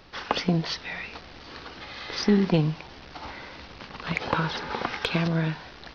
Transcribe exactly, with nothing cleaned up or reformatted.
seems very soothing, like possibly a camera